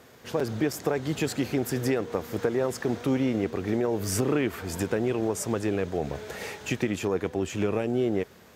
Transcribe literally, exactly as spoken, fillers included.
Без трагических инцидентов. В итальянском Турине прогремел взрыв, сдетонировала самодельная бомба. Четыре человека получили ранения.